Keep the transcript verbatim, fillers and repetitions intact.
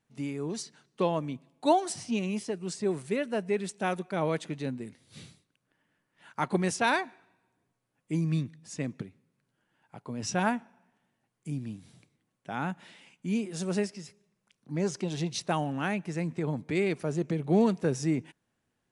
Deus tome consciência do seu verdadeiro estado caótico diante dele. A começar em mim, sempre. A começar em mim. Tá? E se vocês quiserem, mesmo que a gente está online, quiser interromper, fazer perguntas, e